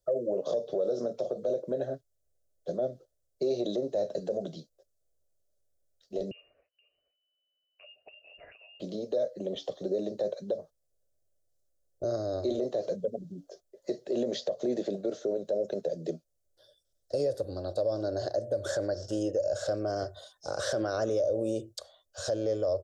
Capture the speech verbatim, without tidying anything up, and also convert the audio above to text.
اول خطوه لازم تاخد بالك منها، تمام، ايه اللي انت هتقدمه جديد، لان جديده اللي مش تقليديه اللي انت هتقدمها. اه ايه اللي انت هتقدمه جديد، ايه اللي مش تقليدي في البرفيوم انت ممكن تقدمه. ايوه، طب ما انا طبعا انا هقدم خامه جديده، خامه خامه عاليه قوي، اخلي